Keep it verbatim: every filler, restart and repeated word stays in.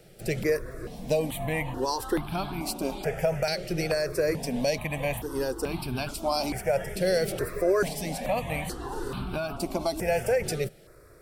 to get those big Wall Street companies to, to come back to the United States and make an investment in the United States. And that's why he's got the tariffs to force these companies uh, to come back to the United States. And if